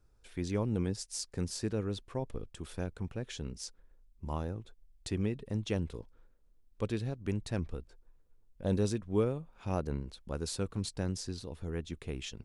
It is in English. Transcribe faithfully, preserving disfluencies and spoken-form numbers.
physiognomists consider as proper to fair complexions, mild, timid, and gentle, but it had been tempered, and as it were hardened by the circumstances of her education.